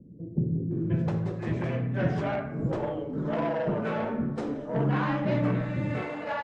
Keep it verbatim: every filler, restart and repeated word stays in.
Die Schöpfung kronen und eine